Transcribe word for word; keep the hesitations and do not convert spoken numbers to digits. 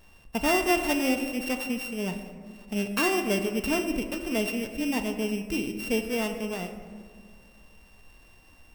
However, Henry instructions to the left, and an iron loader returns with the information that Pinata will indeed safely on the way.